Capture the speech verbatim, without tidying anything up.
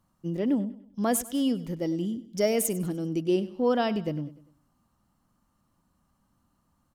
ಇಂದ್ರನು ಮಸ್ಕಿ ಯುದ್ಧದಲ್ಲಿ ಜಯಸಿಂಹನೊಂದಿಗೆ ಹೋರಾಡಿದನು.